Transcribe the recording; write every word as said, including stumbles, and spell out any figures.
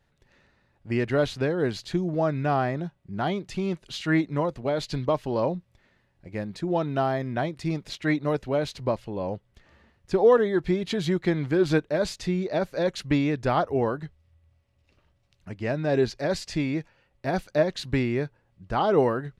The address there is two one nine nineteenth Street Northwest in Buffalo. Again, two one nine nineteenth Street Northwest, Buffalo. To order your peaches, you can visit S T F X B dot org. Again, that is S T F X B dot org.